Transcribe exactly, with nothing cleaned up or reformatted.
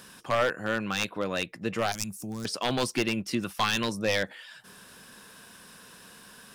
part. Her and Mike were like the driving force, almost getting to the finals there.